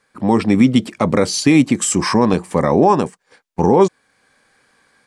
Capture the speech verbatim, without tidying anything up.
можно видеть образцы этих сушеных фараонов, прозванных